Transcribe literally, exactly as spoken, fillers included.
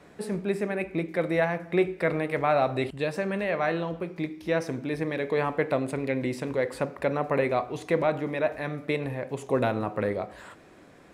Simply से मैंने click कर दिया है। क्लिक करने के बाद आप देखिए जैसे मैंने अवाइल नाउ पे क्लिक किया, सिंपली से मेरे को यहाँ पे टर्म्स एंड कंडीशन को एक्सेप्ट करना पड़ेगा। उसके बाद जो मेरा एम पिन है उसको डालना पड़ेगा।